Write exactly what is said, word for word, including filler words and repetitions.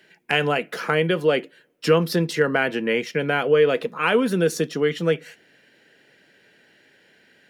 and like kind of like jumps into your imagination in that way. Like if I was in this situation, like